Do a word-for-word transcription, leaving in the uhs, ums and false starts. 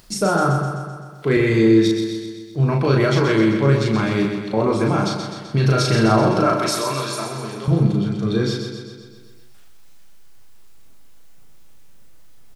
Esta, pues uno podría sobrevivir por encima de todos los demás, mientras que en la otra, pues todos nos estamos moviendo juntos. Entonces,